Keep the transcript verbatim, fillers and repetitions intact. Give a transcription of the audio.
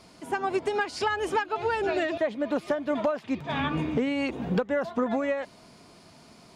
Niesamowity masz szlany smakobłędny. Jesteśmy tu z centrum Polski i dopiero spróbuję.